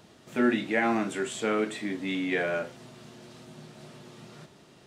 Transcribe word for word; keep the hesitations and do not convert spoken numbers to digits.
thirty gallons or so to the uh,